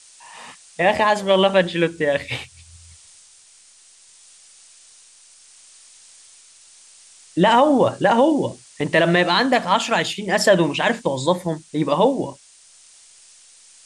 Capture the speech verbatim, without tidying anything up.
يا اخي حسبي الله في انشيلوتي يا اخي. لا هو، لا هو، انت لما يبقى عندك عشرة عشرين اسد ومش عارف توظفهم يبقى هو.